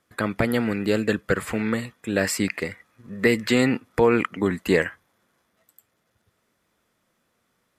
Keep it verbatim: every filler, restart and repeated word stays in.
La campaña mundial del perfume Classique, de Jean Paul Gaultier.